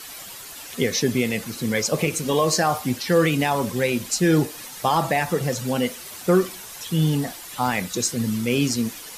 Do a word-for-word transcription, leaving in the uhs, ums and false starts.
Yeah, should be an interesting race. Okay, so the Los Al Futurity, now a grade two. Bob Baffert has won it thirteen times. Just an amazing